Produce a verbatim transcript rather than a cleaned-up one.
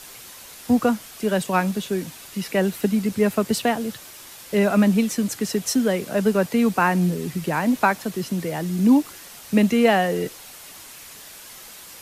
booker de restaurantbesøg, de skal, fordi det bliver for besværligt. Og man hele tiden skal sætte tid af. Og jeg ved godt, det er jo bare en hygiejnefaktor, det er sådan, det er lige nu. Men det er